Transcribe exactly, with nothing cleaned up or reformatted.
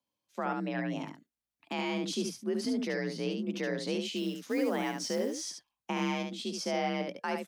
from Marianne. And she lives in Jersey, New Jersey. She freelances. And she said, I